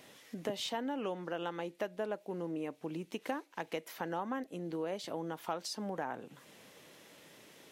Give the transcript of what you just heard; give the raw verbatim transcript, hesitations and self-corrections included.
Deixant a l'ombra la meitat de l'economia política, aquest fenomen indueix a una falsa moral.